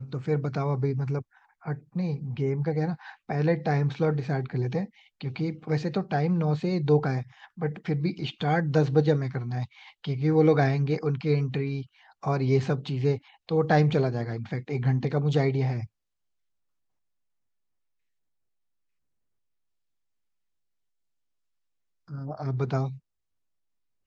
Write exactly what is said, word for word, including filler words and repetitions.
तो फिर बताओ अभी मतलब हट नहीं गेम का क्या है ना, पहले टाइम स्लॉट डिसाइड कर लेते हैं, क्योंकि वैसे तो टाइम नौ से दो का है, बट फिर भी स्टार्ट दस बजे हमें करना है, क्योंकि वो लोग आएंगे उनकी एंट्री और ये सब चीजें, तो टाइम चला जाएगा, इनफैक्ट एक घंटे का मुझे आइडिया है। अ, आप बताओ।